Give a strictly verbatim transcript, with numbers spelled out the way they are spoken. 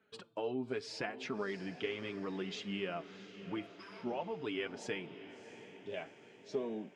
oversaturated gaming release year we've probably ever seen. Yeah. So